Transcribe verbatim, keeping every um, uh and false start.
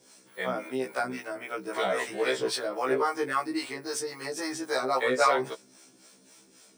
Ah, ni es tan dinámico el tema claro, de dirigentes. O sea, vos le mantenés a un dirigente seis meses y se te da la vuelta. Exacto.